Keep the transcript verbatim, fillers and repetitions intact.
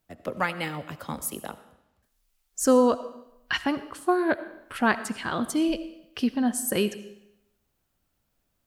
But right now, I can't see that. So I think for practicality, keeping aside